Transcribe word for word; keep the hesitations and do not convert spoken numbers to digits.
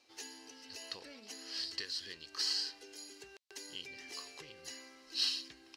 とデスフェニックスいいね、かっこいいよね。